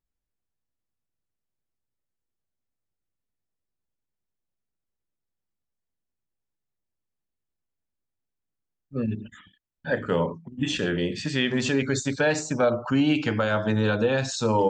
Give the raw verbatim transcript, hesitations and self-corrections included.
Mm. Ecco, mi dicevi, sì, sì, mi dicevi questi festival qui che vai a vedere adesso,